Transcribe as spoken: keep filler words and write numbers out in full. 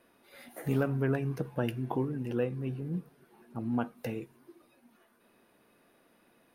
நிலம்விளைந்த பைங்கூழ் நிலைமையும் அம்மட்டே.